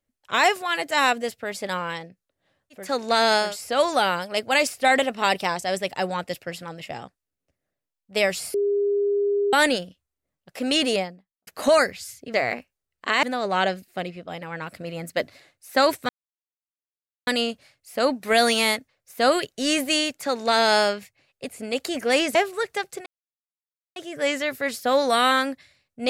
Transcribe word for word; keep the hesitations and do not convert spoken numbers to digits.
I've wanted to have this person on for, to love for so long. Like, when I started a podcast, I was like, I want this person on the show. They're so funny. A comedian, of course. Either. Even though a lot of funny people I know are not comedians, but so funny, so brilliant, so easy to love. It's Nikki Glazer. I've looked up to Nikki Glazer for so long.